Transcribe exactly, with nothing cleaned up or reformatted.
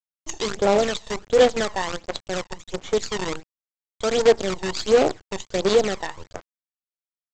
inclouen estructures mecàniques per a construcció civil, torres de transmissió, fusteria mecànica.